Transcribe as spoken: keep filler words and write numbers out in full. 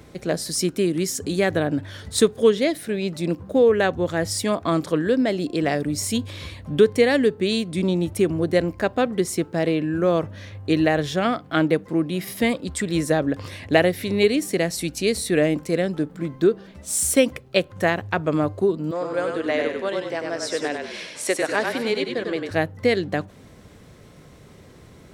avec la société russe Yadran. Ce projet, fruit d'une collaboration entre le Mali et la Russie, dotera le pays d'une unité moderne capable de séparer l'or et l'argent en des produits fins utilisables. La raffinerie sera située sur un terrain de plus de cinq hectares à Bamako, non loin de l'aéroport international. Cette raffinerie permettra-t-elle d'accompagner